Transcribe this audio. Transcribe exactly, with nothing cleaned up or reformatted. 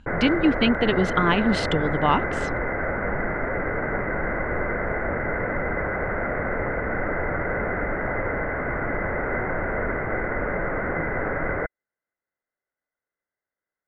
Didn't you think that it was I who stole the box?